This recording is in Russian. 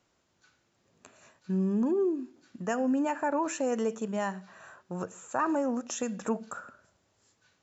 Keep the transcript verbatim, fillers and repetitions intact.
Ну да у меня хорошая для тебя в самый лучший друг